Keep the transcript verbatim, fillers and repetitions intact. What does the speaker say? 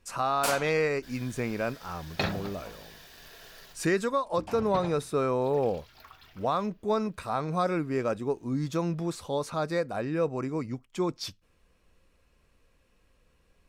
사람의 인생이란 아무도 몰라요. 세조가 어떤 왕이었어요? 왕권 강화를 위해 가지고 의정부 서사제 날려버리고 육조 직